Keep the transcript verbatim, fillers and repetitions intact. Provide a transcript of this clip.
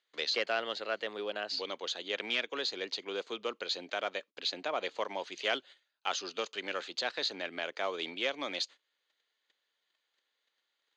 ¿Ves? ¿Qué tal, Monserrate? Muy buenas. Bueno, pues ayer miércoles el Elche Club de Fútbol presentara de, presentaba de forma oficial a sus dos primeros fichajes en el mercado de invierno. En este